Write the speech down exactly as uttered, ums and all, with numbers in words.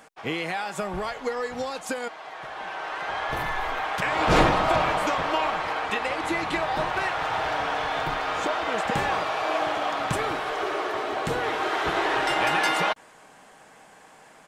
He has him right where he wants him. A J finds the mark. Did A J get off it? Shoulders down. Two, three. And that's all.